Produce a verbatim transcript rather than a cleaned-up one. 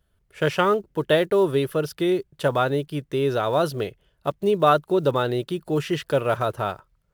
Shashank potato wafers के चबाने की तेज़ आवाज़ में, अपनी बात को दबाने की कोशिश कर रहा था.